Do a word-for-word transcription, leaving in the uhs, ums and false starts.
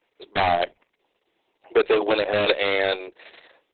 by. But they went ahead and